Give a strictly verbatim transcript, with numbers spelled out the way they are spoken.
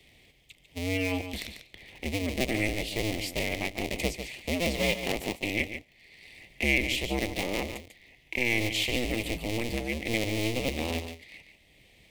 Well, I think we're better have a humorist there about that because Luna's very healthy, and she got a dog, and she didn't want to take home one time, and they were mean to the dog.